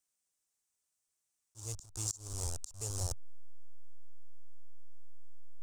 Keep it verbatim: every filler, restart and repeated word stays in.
я тебе изменяю тебе надо